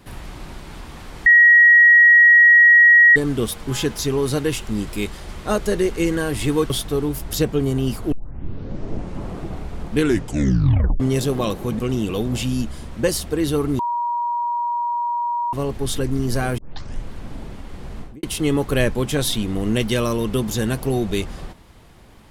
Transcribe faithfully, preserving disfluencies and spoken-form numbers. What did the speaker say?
dost ušetřilo za deštníky, a tedy i na životostoru v přeplněných ulicích. Billy měřoval chod plný louží, bezprizorní poslední zážitek. Věčně mokré počasí mu nedělalo dobře na klouby.